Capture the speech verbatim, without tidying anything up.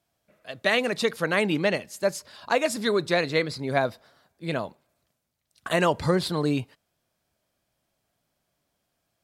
banging a chick for ninety minutes. That's, I guess if you're with Jenna Jameson, you have, you know, I know personally,